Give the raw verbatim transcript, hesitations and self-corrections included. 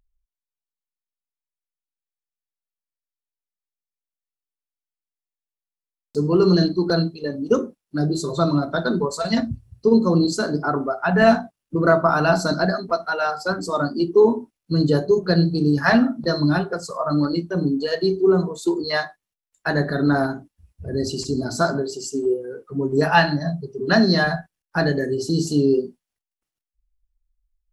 Sebelum menentukan pilihan hidup, Nabi shallallahu alaihi wasallam mengatakan bahwasanya tungkau nisa di arba. Ada beberapa alasan, ada empat alasan seorang itu menjatuhkan pilihan dan mengangkat seorang wanita menjadi tulang rusuknya. Ada karena dari sisi nasab, dari sisi kemuliaan ya, keturunannya, ada dari sisi